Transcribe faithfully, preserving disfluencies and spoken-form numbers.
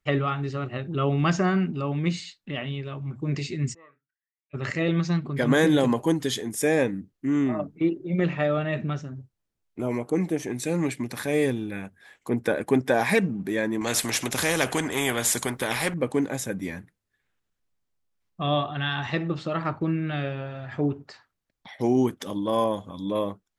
حلو، عندي سؤال حلو، لو مثلًا لو مش يعني لو ما كنتش إنسان، تتخيل مثلًا كنت كمان ممكن لو تبقى ما كنتش إنسان. آه، امم إيه إيه من الحيوانات مثلًا؟ لو ما كنتش إنسان مش متخيل. كنت كنت أحب يعني، بس مش متخيل أكون إيه، بس كنت أحب أكون أسد يعني. آه، أنا أحب بصراحة أكون آه، حوت. حوت، الله الله.